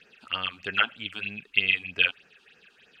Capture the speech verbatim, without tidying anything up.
Um, they're not even in the